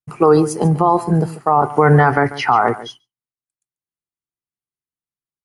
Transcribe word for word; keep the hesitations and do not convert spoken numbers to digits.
Employees involved in the fraud were never charged.